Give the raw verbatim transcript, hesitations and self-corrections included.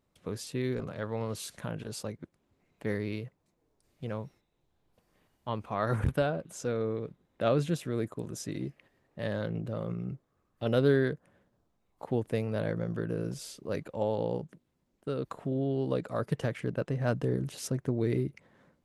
supposed to, and like everyone was kind of just like very, you know, on par with that. So that was just really cool to see. And um, another cool thing that I remembered is like all the cool like architecture that they had there, just like the way